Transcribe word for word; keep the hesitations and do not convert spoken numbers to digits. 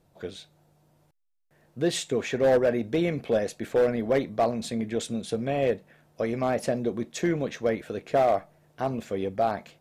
because this stuff should already be in place before any weight balancing adjustments are made, or you might end up with too much weight for the car and for your back.